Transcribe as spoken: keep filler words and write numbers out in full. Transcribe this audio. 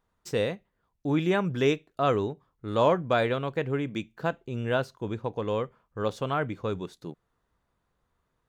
William black আৰু lord বাইৰণকে ধৰি বিখ্যাত ইংৰাজ কবিসকলৰ ৰচনাৰ বিষয়বস্তু